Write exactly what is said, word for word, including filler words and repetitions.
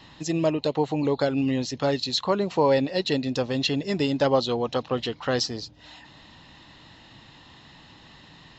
In Malutapofung local municipality is calling for an urgent intervention in the Intabazo water project crisis.